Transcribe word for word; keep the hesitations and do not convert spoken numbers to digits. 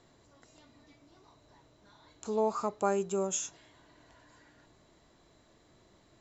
плохо пойдешь